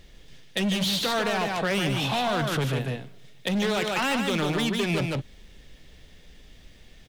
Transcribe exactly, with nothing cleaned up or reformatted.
And you start out praying hard for them. And you're like, I'm going to read them the